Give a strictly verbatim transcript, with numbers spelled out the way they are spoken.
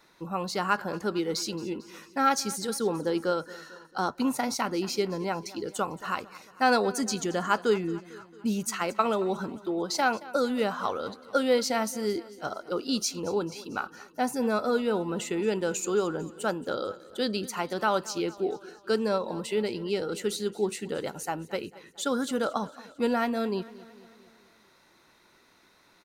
情况下，他可能特别的幸运。那他其实就是我们的一个呃冰山下的一些能量体的状态。那呢，我自己觉得他对于理财帮了我很多。像二月好了，二月现在是呃有疫情的问题嘛，但是呢，二月我们学院的所有人赚的，就是理财得到的结果，跟呢我们学院的营业额却是过去的两三倍，所以我就觉得哦，原来呢你。